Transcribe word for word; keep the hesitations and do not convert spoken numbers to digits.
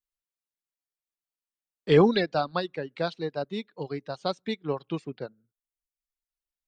Ehun eta hamaika ikasleetatik hogeita zazpik lortu zuten.